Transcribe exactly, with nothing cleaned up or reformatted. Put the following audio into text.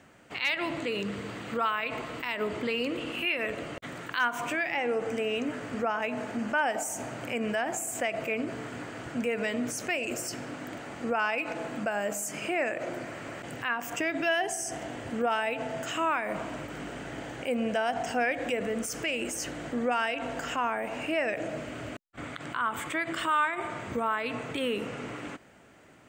Aeroplane. Write aeroplane here. After aeroplane, write bus in the second given space. Write bus here. After bus, write car in the third given space. Write car here. After car, write day.